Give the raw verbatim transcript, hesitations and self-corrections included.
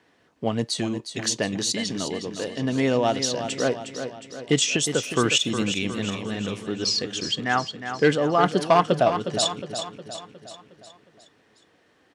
wanted to, wanted to extend the season a little bit, and it made a lot of sense, right? It's just the first season game in Orlando for the Sixers. Now, there's a lot to talk about with this.